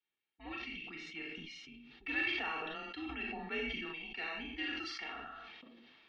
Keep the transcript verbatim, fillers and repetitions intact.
Molti di questi artisti gravitavano attorno ai conventi domenicali della Toscana.